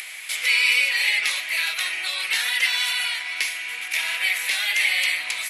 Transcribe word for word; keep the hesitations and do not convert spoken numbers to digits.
Vive, no te abandonará, nunca dejaremos